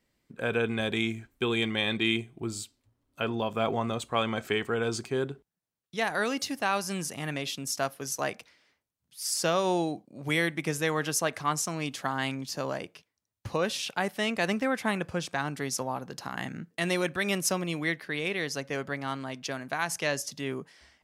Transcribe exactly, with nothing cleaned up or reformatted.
Ed, Ed and Eddie, Billy and Mandy was, I love that one. That was probably my favorite as a kid. Yeah, early two thousands animation stuff was like so weird because they were just like constantly trying to like push, I think. I think they were trying to push boundaries a lot of the time. And they would bring in so many weird creators. Like they would bring on like Jonan Vasquez to do